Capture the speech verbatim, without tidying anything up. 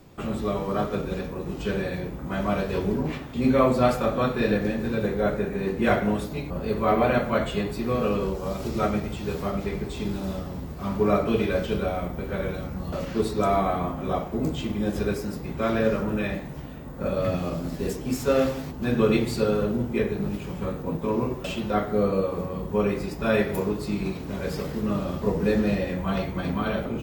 ajuns la o rată de reproducere mai mare de unu. Din cauza asta, toate elementele legate de diagnostic, evaluarea pacienților, atât la medicii de familie cât și în ambulatoriile acelea pe care le-am pus la, la punct și, bineînțeles, în spitale, rămâne uh, deschisă. Ne dorim să nu pierdem în niciun fel controlul și dacă vor exista evoluții care să pună probleme mai, mai mari, atunci